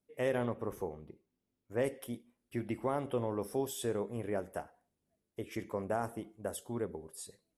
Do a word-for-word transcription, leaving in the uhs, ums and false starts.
Erano profondi, vecchi più di quanto non lo fossero in realtà, e circondati da scure borse.